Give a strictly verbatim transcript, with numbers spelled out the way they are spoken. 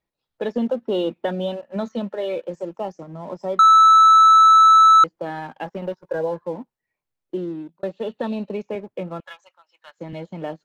Pero siento que también no siempre es el caso, ¿no? O sea, está haciendo su trabajo y, pues, es también triste encontrarse con situaciones en las